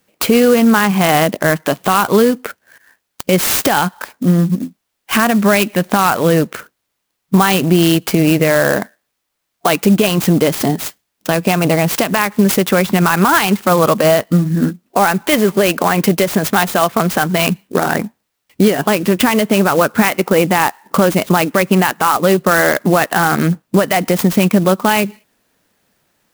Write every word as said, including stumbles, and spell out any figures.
two in my head, or if the thought loop is stuck, mm-hmm. how to break the thought loop might be to either, like, to gain some distance. It's like, okay, I'm either going to step back from the situation in my mind for a little bit, mm-hmm. or I'm physically going to distance myself from something. Right. Yeah. Like, they're trying to think about what practically that closing, like breaking that thought loop, or what um what that distancing could look like.